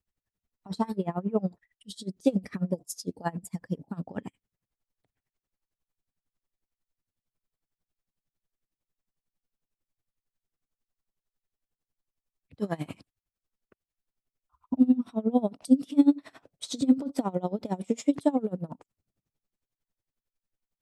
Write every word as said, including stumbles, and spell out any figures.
好像也要用就是健康的器官才可以换过来。对。嗯，好咯，今天时间不早了，我得要去睡觉了呢。